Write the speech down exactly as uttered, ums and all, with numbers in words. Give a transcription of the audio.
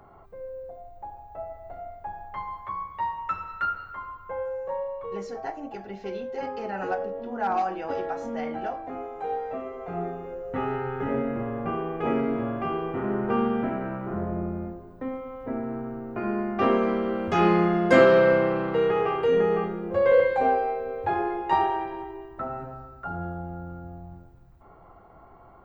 Le sue tecniche preferite erano la pittura a olio e pastello,